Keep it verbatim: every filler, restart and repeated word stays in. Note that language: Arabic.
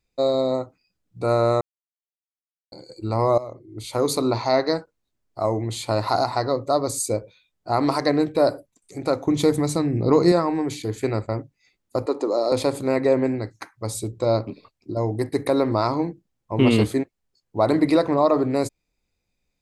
ده اللي هو مش هيوصل لحاجة او مش هيحقق حاجة وبتاع، بس اهم حاجة ان انت انت تكون شايف مثلا رؤية هم مش شايفينها، فاهم؟ فانت بتبقى شايف ان هي جاية منك، بس انت لو جيت تتكلم معاهم هم امم. شايفين. وبعدين بيجي لك من اقرب الناس،